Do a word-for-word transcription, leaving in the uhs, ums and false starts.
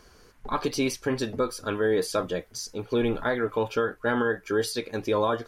Achates printed books on various subjects, including agriculture, grammar, juristic and theological